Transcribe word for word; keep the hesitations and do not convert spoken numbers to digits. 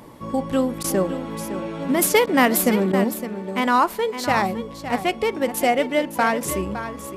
who proved so. Mister Narasimhulu, an orphan child affected with cerebral palsy,